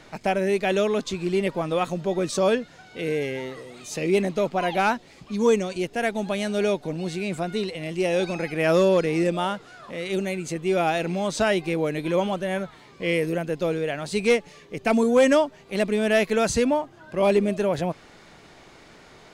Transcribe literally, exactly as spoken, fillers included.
Las tardes de calor, los chiquilines, cuando baja un poco el sol, eh, se vienen todos para acá. Y bueno, y estar acompañándolo con música infantil en el día de hoy con recreadores y demás, eh, es una iniciativa hermosa y que bueno, y que lo vamos a tener eh, durante todo el verano. Así que está muy bueno, es la primera vez que lo hacemos, probablemente lo vayamos